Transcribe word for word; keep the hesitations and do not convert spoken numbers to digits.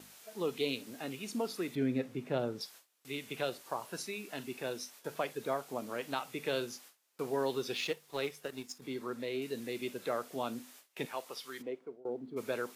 Logain, and he's mostly doing it because the because prophecy and because to fight the Dark One, right? Not because the world is a shit place that needs to be remade, and maybe the Dark One can help us remake the world into a better